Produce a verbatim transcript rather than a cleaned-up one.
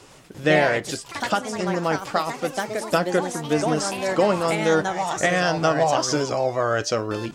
There, it just cuts into my profits, not good for business, it's going under, and the boss is over. It's a really